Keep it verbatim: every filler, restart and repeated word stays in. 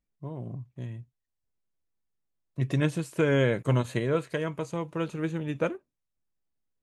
Oh, ok. ¿Y tienes este conocidos que hayan pasado por el servicio militar?